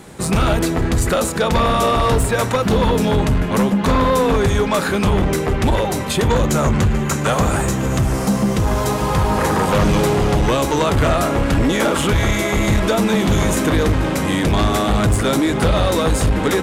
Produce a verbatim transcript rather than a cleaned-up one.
Знать, стосковался по дому, рукою махну, мол, чего там, давай. Рванул облака, неожиданный выстрел, и мать заметалась в